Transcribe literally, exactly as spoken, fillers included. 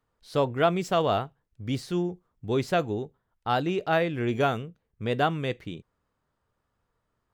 ছগ্ৰামিছাৱা, Vishu, Baishagu, Ali Aye Ligang, madam May Phi,